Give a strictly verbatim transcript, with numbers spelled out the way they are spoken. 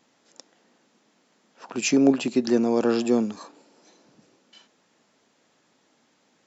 включи мультики для новорожденных